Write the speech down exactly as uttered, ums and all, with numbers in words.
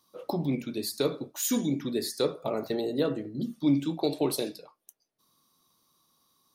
Kubuntu Desktop ou Xubuntu Desktop par l'intermédiaire du Mitbuntu Control Center.